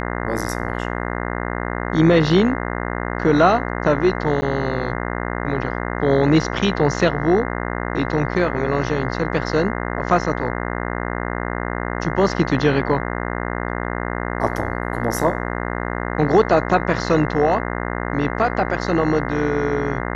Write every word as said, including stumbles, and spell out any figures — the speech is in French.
Vas-y, ça marche. Imagine que là, t'avais ton... Comment dire? Ton esprit, ton cerveau et ton cœur mélangés à une seule personne face à toi. Tu penses qu'il te dirait quoi? Attends, comment ça? En gros, t'as ta personne toi, mais pas ta personne en mode... Euh...